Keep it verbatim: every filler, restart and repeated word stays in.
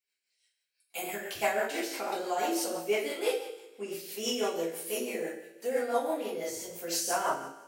And her characters come to life so vividly, we feel their fear, their loneliness, and for some,